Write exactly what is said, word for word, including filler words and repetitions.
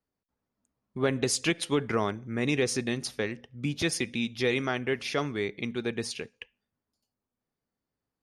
When districts were drawn, many residents felt Beecher City gerrymandered Shumway into the district.